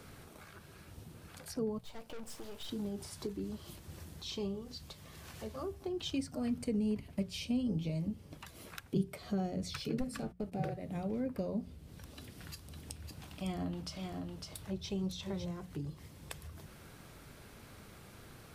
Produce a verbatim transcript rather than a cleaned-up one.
So we'll check and see if she needs to be changed. I don't think she's going to need a change in because she was up about an hour ago and and I changed her nappy.